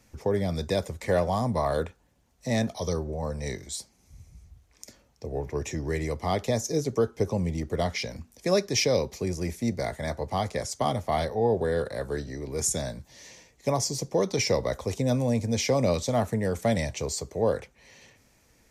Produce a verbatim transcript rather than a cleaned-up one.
reporting on the death of Carole Lombard, and other war news. The World War Two Radio Podcast is a Brick Pickle Media production. If you like the show, please leave feedback on Apple Podcasts, Spotify, or wherever you listen. You can also support the show by clicking on the link in the show notes and offering your financial support.